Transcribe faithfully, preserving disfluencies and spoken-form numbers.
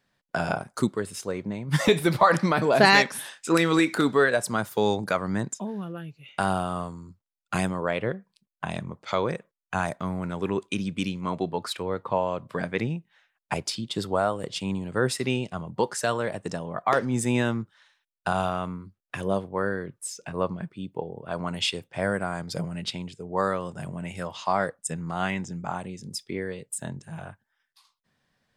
Uh, Cooper is a slave name. It's the part of my last Facts. name. Salim Malik Cooper. That's my full government. Oh, I like it. Um, I am a writer. I am a poet. I own a little itty bitty mobile bookstore called Brevity. I teach as well at Shane University. I'm a bookseller at the Delaware Art Museum. Um, I love words. I love my people. I want to shift paradigms. I want to change the world. I want to heal hearts and minds and bodies and spirits. And uh,